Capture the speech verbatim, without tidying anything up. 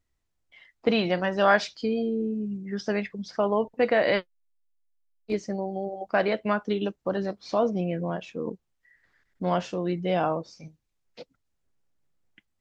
Trilha, mas eu acho que, justamente como você falou, pegar, é, assim, não, não, não faria uma trilha, por exemplo, sozinha, não acho, não acho o ideal, assim.